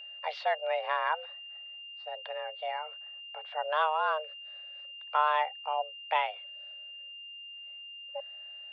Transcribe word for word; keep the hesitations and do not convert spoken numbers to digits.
I certainly have, said Pinocchio, but from now on, I obey.